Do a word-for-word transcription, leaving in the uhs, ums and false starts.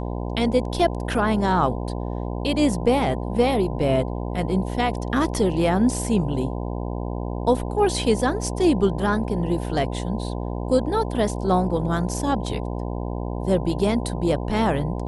and it kept crying out. It is bad, very bad, and in fact utterly unseemly. Of course, his unstable drunken reflections could not rest long on one subject. There began to be apparent